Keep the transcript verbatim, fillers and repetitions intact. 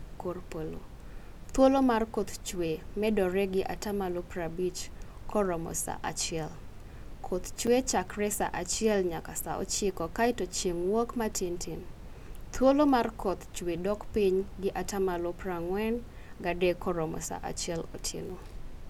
kor polo. Thuolo mar koth chwe medore gi atamalo prabich koromo saa achiel. Koth chwe chakre saa achiel nyaka saa ochiko kaeto chieng' wuok matin tin. Thuolo mar koth chwe dok piny gi atamalo prang'wen gadek koromo saa achiel otieno.